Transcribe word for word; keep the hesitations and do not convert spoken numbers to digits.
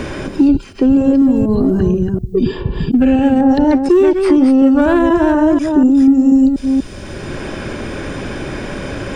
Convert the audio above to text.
Истинная, братец Иван.